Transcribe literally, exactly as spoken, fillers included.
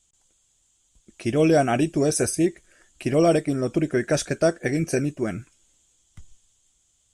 Kirolean aritu ez ezik, kirolarekin loturiko ikasketak egin zenituen.